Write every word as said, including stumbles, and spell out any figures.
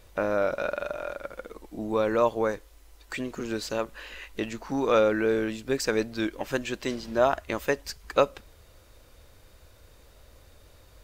Euh, ou alors, ouais, qu'une couche de sable. Et du coup, euh, le use bug, ça va être de en fait jeter une Dina et en fait, hop,